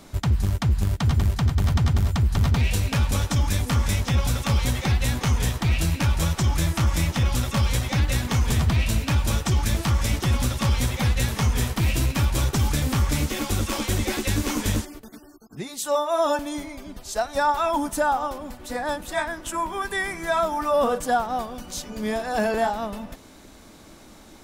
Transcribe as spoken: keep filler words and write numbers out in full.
你说你想要逃，偏偏注定要落脚，情灭了。